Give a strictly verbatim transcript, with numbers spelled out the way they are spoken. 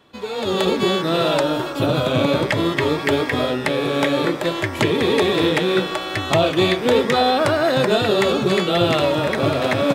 हरि कृपा